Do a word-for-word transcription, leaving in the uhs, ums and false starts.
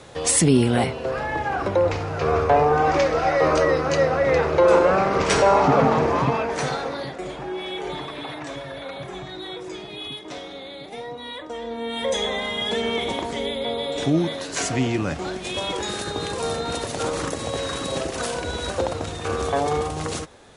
Svile. Put svile.